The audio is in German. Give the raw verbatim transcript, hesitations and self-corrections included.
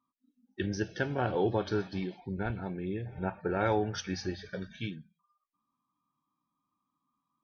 Im September eroberte die Hunan-Armee nach Belagerung schließlich Anqing.